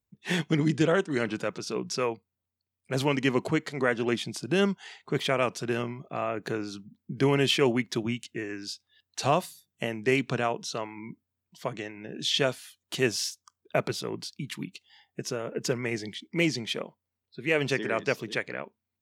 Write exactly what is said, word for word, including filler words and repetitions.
when we did our three hundredth episode. So I just wanted to give a quick congratulations to them, quick shout out to them, because uh, doing this show week to week is tough, and they put out some fucking chef kiss episodes each week. It's a it's an amazing amazing show. So if you haven't checked Seriously. it out, definitely check it out.